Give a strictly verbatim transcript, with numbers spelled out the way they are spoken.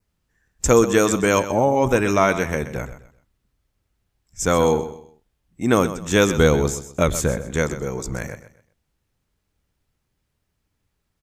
told Jezebel all that Elijah had done. So, you know, Jezebel was upset. Jezebel was mad.